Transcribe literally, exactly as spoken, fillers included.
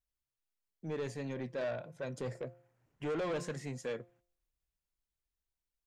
Mire, señorita Francesca, yo le voy a ser sincero.